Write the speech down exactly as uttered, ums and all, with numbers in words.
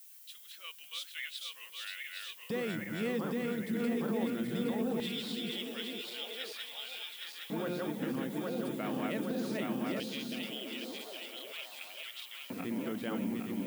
Dave, yes, Dave. Didn't go down with him.